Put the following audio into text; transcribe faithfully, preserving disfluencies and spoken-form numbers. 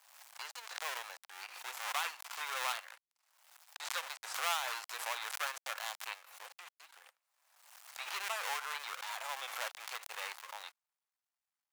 Isn't photometry with bright, clear liner. You don't be surprised if all your friends start asking, what's your secret? Begin by ordering your at-home impression kit today for only